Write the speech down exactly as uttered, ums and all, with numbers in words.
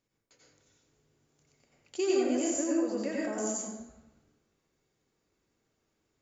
кинь мне ссылку сберкасса